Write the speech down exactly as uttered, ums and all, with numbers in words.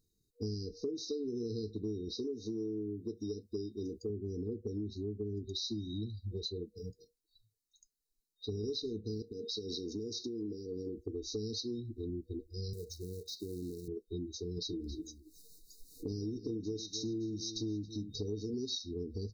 Uh, first thing you're going to have to do, as soon as you get the update and the program opens, you're going to see this little pop-up. So this little pop-up says there's no steering model entered for the chassis, and you can add a track steering model in the chassis as usual. Now you can just choose to keep closing this. You don't have